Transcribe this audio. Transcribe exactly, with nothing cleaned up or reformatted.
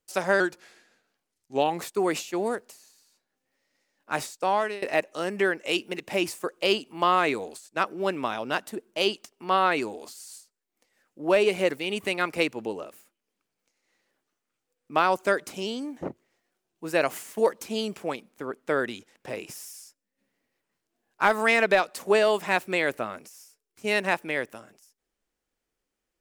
I heard, long story short, I started at under an eight-minute pace for eight miles. Not one mile, not two, eight miles. Way ahead of anything I'm capable of. Mile thirteen was at a fourteen point three oh pace. I've ran about twelve half marathons, ten half marathons.